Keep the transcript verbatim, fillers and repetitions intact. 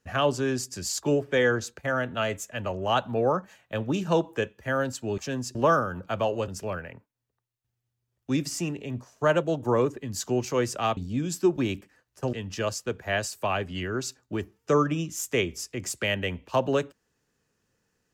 houses to school fairs, parent nights, and a lot more. And we hope that parents will learn about what's learning. We've seen incredible growth in school choice options used the week to in just the past five years, with thirty states expanding public